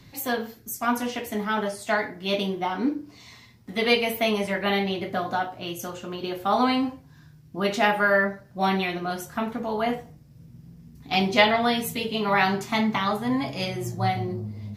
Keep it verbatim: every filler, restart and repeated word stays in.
Of sponsorships and how to start getting them. The biggest thing is you're going to need to build up a social media following, whichever one you're the most comfortable with. And generally speaking, around ten thousand is when